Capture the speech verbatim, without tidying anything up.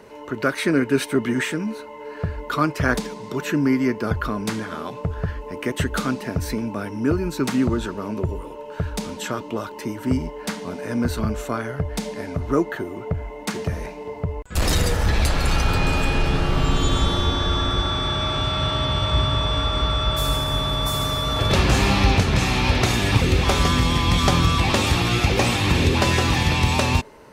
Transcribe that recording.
production or distributions, contact butcher media dot com now and get your content seen by millions of viewers around the world on Chopblock T V, on Amazon Fire, and Roku today.